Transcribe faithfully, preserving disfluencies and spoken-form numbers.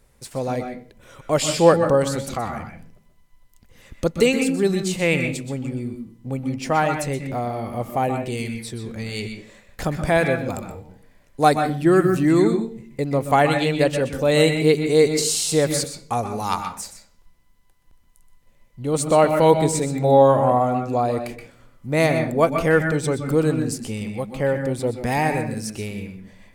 for like a short burst of time. But things really change when you when you try and take a, a fighting game to a competitive level. Like your view in the fighting game that you're playing, it, it shifts a lot. You'll start focusing more on like, man, what characters are good in this game? What characters are bad in this game?